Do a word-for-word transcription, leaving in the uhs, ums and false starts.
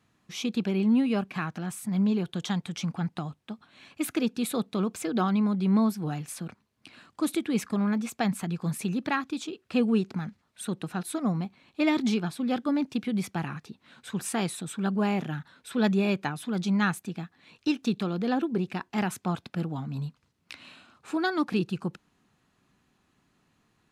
usciti per il New York Atlas nel milleottocentocinquantotto e scritti sotto lo pseudonimo di Mose Welsor. Costituiscono una dispensa di consigli pratici che Whitman, sotto falso nome, elargiva sugli argomenti più disparati, sul sesso, sulla guerra, sulla dieta, sulla ginnastica. Il titolo della rubrica era Sport per uomini. Fu un anno critico